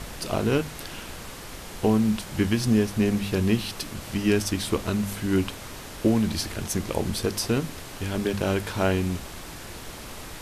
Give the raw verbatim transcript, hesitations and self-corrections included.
alle. Und wir wissen jetzt nämlich ja nicht, wie es sich so anfühlt ohne diese ganzen Glaubenssätze. Wir haben ja da kein